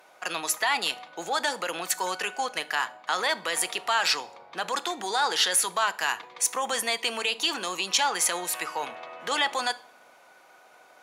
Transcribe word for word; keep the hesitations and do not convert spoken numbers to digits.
В гарному стані у водах Бермудського трикутника, але без екіпажу. На борту була лише собака. Спроби знайти моряків не увінчалися успіхом. Доля понад